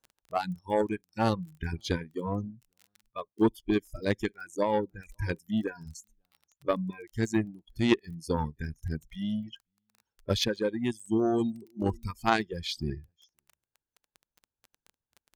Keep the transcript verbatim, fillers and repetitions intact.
و انهار غم در جریان و قطب فلک قضا در تدبیر است و مرکز نقطه امضا در تدبیر و شجره ظلم مرتفع گشته